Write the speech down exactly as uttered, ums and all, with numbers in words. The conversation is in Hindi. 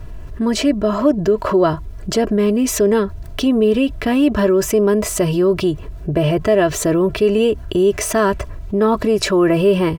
मुझे बहुत दुख हुआ जब मैंने सुना कि मेरे कई भरोसेमंद सहयोगी बेहतर अवसरों के लिए एक साथ नौकरी छोड़ रहे हैं।